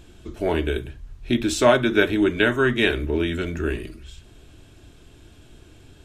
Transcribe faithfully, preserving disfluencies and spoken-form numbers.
Disappointed, he decided that he would never again believe in dreams.